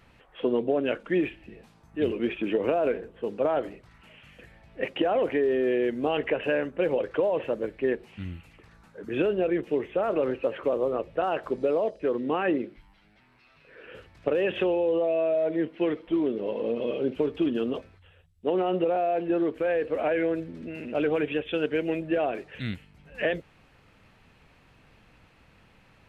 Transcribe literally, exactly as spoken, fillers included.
sono buoni acquisti, io l'ho visto giocare, sono bravi. È chiaro che manca sempre qualcosa, perché mm. bisogna rinforzarla questa squadra in attacco. Belotti ormai, preso dall'infortunio, l'infortunio, no, non andrà agli europei, alle qualificazioni per i mondiali. Mm. È